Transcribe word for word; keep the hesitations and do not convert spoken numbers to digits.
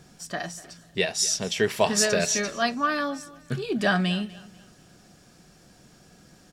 test. Yes, yes. A true false test. True. Like, Miles, you dummy.